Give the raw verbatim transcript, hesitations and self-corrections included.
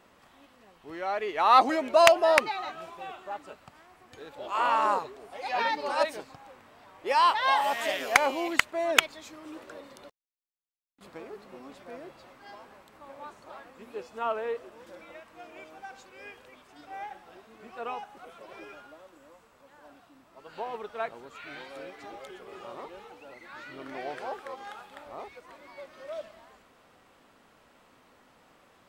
Goeie Harry. Ja, goeie bal man. Ah. Ja, wat zeg je? Ja, goed gespeeld. Gespeeld, goed gespeeld. Niet te snel, hé. Niet erop. Wat de bal vertrekt. Dat was goed gespeeld. Is er nog op?